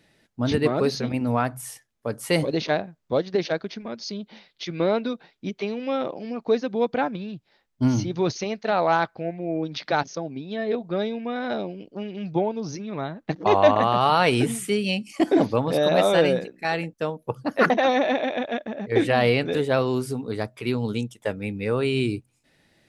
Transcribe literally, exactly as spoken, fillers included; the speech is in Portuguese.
Manda Te mando, depois pra sim. mim no Whats, pode ser? Pode deixar, pode deixar que eu te mando, sim. Te mando e tem uma, uma coisa boa pra mim. Se Hum, você entrar lá como indicação minha, eu ganho uma, um, um um bônusinho lá. ó, aí sim, hein? Vamos É, começar a ué. indicar então, pô. Eu já entro, já uso, eu já crio um link também meu e